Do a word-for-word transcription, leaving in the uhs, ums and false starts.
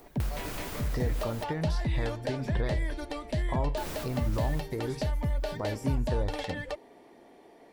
Their contents have been dragged out in long tails by the interaction.